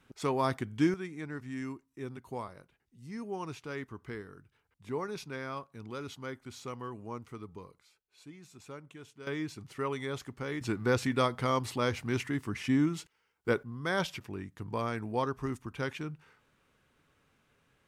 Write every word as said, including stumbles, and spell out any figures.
so I could do the interview in the quiet. You want to stay prepared. Join us now and let us make this summer one for the books. Seize the sun-kissed days and thrilling escapades at Vessi.com slash mystery for shoes that masterfully combine waterproof protection